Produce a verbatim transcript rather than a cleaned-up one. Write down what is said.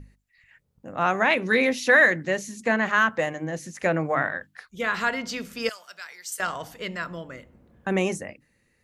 All right, reassured this is going to happen and this is going to work. Yeah. How did you feel about yourself in that moment? Amazing.